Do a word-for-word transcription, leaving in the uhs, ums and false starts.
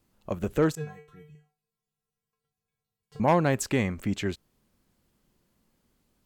of the Thursday night preview. Tomorrow night's game features